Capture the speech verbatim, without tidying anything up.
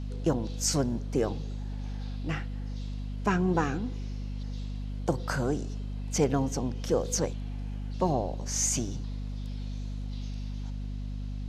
用尊重，那帮忙都可以，这拢总叫做布施。